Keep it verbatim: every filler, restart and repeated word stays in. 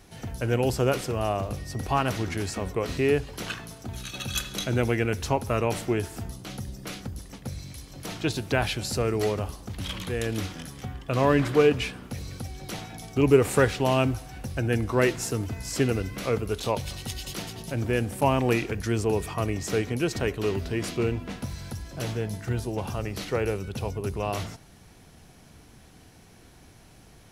And then also that's some, uh, some pineapple juice I've got here. And then we're going to top that off with just a dash of soda water. Then an orange wedge, a little bit of fresh lime, and then grate some cinnamon over the top. And then finally a drizzle of honey. So you can just take a little teaspoon and then drizzle the honey straight over the top of the glass.